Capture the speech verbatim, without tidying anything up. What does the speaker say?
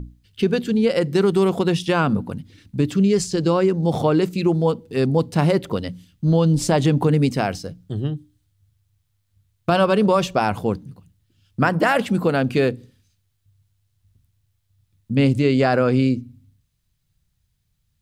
که بتونه یه عده رو دور خودش جمع کنه، بتونه یه صدای مخالفی رو متحد کنه، منسجم کنه، میترسه. بنابراین باهاش برخورد میکنه. من درک میکنم که مهدی یراحی